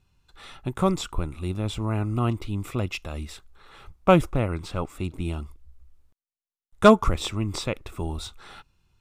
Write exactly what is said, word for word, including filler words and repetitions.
and consequently there's around nineteen fledge days. Both parents help feed the young. Goldcrests are insectivores,